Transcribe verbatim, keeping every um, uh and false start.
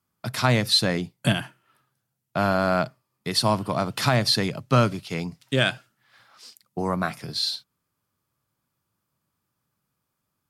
a K F C. Yeah. Uh, it's either got to have a K F C, a Burger King. Yeah. Or a Macca's.